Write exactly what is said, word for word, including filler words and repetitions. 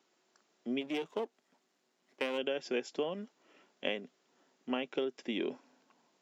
Mediacorp Paradise Restaurant and Michael Trio